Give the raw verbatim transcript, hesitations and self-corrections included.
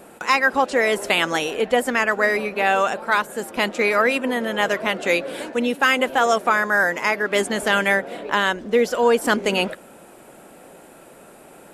Agriculture is family. It doesn't matter where you go across this country or even in another country. When you find a fellow farmer or an agribusiness owner, um, there's always something in